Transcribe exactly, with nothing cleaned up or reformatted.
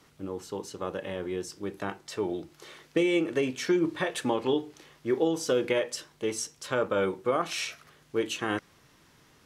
and all sorts of other areas with that tool. Being the true pet model, you also get this turbo brush, which has